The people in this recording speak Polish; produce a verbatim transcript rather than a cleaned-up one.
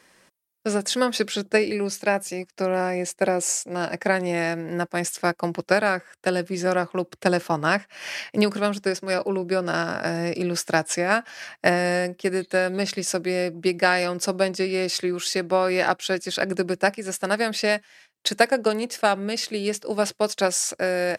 Zatrzymam się przy tej ilustracji, która jest teraz na ekranie na Państwa komputerach, telewizorach lub telefonach. Nie ukrywam, że to jest moja ulubiona ilustracja. Kiedy te myśli sobie biegają, co będzie jeśli, już się boję, a przecież, a gdyby tak, i zastanawiam się, czy taka gonitwa myśli jest u Was podczas